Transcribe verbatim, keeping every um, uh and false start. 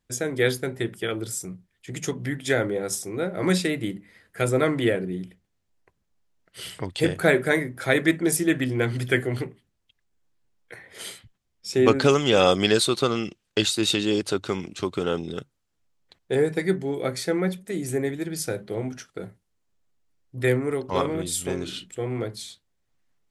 sen gerçekten tepki alırsın. Çünkü çok büyük cami aslında ama şey değil. Kazanan bir yer değil. Hep Okey. kay kanka kaybetmesiyle bilinen bir takım. Şeyde Bakalım ya, Minnesota'nın eşleşeceği takım çok önemli. evet aga bu akşam maç bir de izlenebilir bir saatte on buçukta. Denver Oklahoma Harbi maçı son izlenir. son maç.